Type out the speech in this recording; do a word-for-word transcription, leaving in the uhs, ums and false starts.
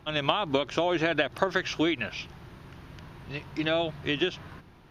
And in my book, it's always had that perfect sweetness. You know, it just